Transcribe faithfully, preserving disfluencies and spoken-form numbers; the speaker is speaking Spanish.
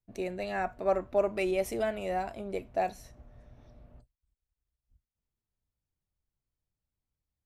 tienden a, por, por belleza y vanidad, inyectarse.